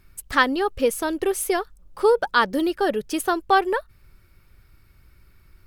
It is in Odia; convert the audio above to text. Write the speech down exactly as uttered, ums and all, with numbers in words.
ସ୍ଥାନୀୟ ଫେସନ୍ ଦୃଶ୍ୟ ଖୁବ୍ ଆଧୁନିକ ରୁଚି ସମ୍ପନ୍ନ।